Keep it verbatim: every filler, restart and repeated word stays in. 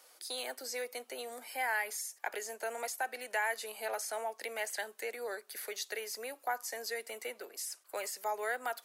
quinhentos e oitenta e um reais, apresentando uma estabilidade em relação ao trimestre anterior, que foi de três mil quatrocentos e oitenta e dois. Com esse valor, Mato